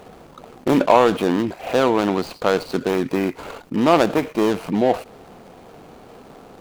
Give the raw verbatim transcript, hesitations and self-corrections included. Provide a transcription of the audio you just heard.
In origin, heroin was supposed to be the non-addictive morph